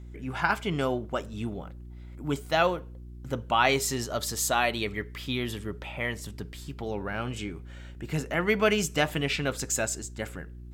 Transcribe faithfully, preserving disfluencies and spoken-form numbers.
You have to know what you want. Without the biases of society, of your peers, of your parents, of the people around you, because everybody's definition of success is different.